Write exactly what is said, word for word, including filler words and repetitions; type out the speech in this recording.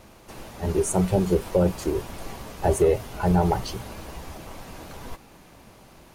and is sometimes referred to as a "hanamachi".